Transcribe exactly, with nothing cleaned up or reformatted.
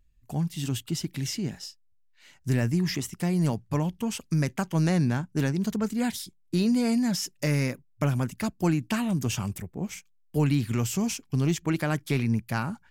εικόνα της Ρωσικής Εκκλησίας. Δηλαδή ουσιαστικά είναι ο πρώτος μετά τον ένα, δηλαδή μετά τον Πατριάρχη. Είναι ένας ε, πραγματικά πολυτάλαντος άνθρωπος, πολύγλωσσος, γνωρίζει πολύ καλά και ελληνικά